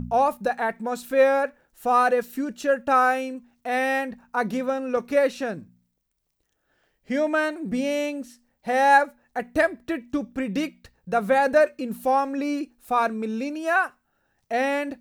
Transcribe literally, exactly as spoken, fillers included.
of the atmosphere for a future time and a given location. Human beings have attempted to predict the weather informally for millennia, and